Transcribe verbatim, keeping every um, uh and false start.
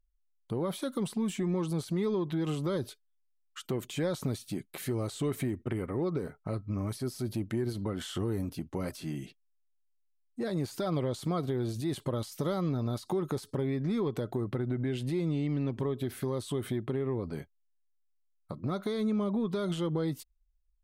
то во всяком случае можно смело утверждать, что в частности к философии природы относятся теперь с большой антипатией. Я не стану рассматривать здесь пространно, насколько справедливо такое предубеждение именно против философии природы. Однако я не могу также обойти